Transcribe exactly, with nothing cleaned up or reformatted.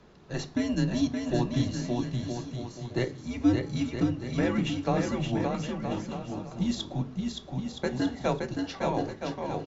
explain the need for this, for this, that even if the marriage doesn't work, this could, this could better help the child.